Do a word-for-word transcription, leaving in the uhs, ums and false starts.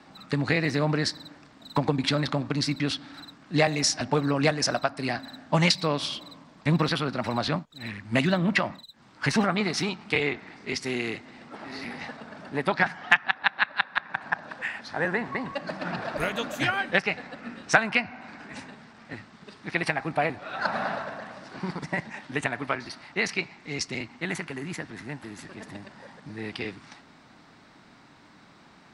de mujeres, de hombres con convicciones, con principios, leales al pueblo, leales a la patria, honestos, en un proceso de transformación. Eh, me ayudan mucho. Jesús Ramírez, sí, que este, eh, le toca. A ver, ven, ven. ¡Producción! Es que, ¿saben qué? Es que le echan la culpa a él. Le echan la culpa a él. Es que este, él es el que le dice al presidente dice que, este, de que